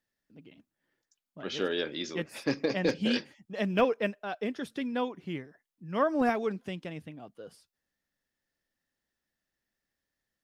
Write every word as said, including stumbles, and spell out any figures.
in the game. Like, for sure, yeah, easily. and he and note an uh, interesting note here. Normally, I wouldn't think anything of this.